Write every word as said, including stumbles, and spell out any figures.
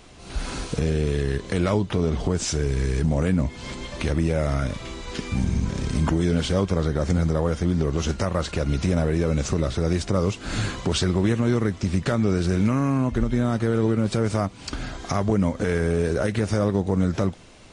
eh, el auto del juez eh, Moreno, que había incluido en ese auto las declaraciones de la Guardia Civil de los dos etarras que admitían haber ido a Venezuela a ser adiestrados, pues el gobierno ha ido rectificando desde el no, no, no, que no tiene nada que ver el gobierno de Chávez a, a bueno, eh, hay que hacer algo con el tal